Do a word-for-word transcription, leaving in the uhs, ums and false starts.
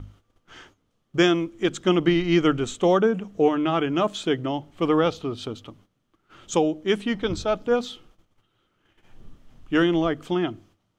then it's going to be either distorted or not enough signal for the rest of the system. So if you can set this, you're in like Flynn.